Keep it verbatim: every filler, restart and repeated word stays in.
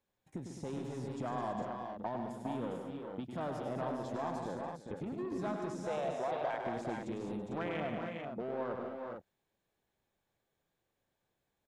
could save his job on the field because, and on this roster, if he loses out to Sam linebacker, you say Jalen Graham or